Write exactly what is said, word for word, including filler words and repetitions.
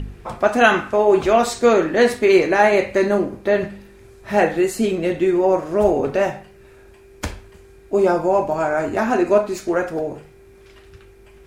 Pappa trampa och jag skulle spela efter noten. Herre signe du och råde. Och jag var bara, jag hade gått i skola två år.